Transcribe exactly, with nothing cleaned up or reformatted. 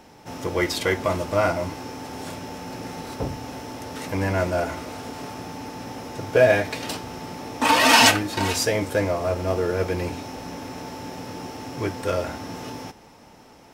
the white stripe on the bottom, and then on the, the back I'm using the same thing. I'll have another ebony with the